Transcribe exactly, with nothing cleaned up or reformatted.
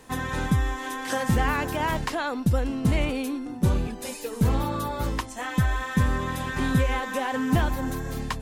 Cause I got company. Boy, you picked the wrong time. Yeah, I got another